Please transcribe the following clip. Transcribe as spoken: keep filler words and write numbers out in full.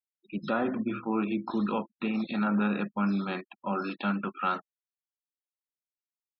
He died before he could obtain another appointment or return to France.